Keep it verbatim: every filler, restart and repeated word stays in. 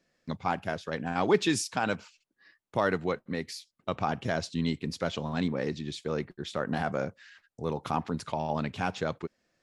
a podcast right now, which is kind of part of what makes a podcast unique and special anyways. You just feel like you're starting to have a, a little conference call and a catch up with